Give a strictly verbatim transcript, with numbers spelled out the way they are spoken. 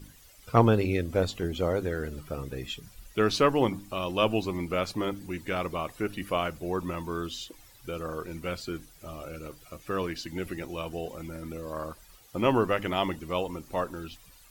How many investors are there in the foundation? There are several uh, levels of investment. We've got about fifty-five board members that are invested uh, at a, a fairly significant level, and then there are a number of economic development partners